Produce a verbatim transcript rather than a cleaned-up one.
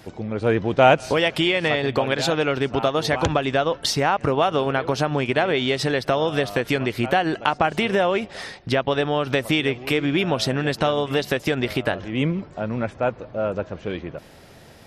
El Congreso de Diputados. Hoy aquí en el Congreso de los Diputados se ha convalidado, se ha aprobado una cosa muy grave y es el estado de excepción digital. A partir de hoy ya podemos decir que vivimos en un estado de excepción digital. Vivim en un estat d'excepció digital.